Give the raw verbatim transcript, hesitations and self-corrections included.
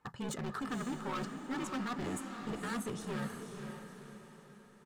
page and I click on the report, notice what happens. It adds it here.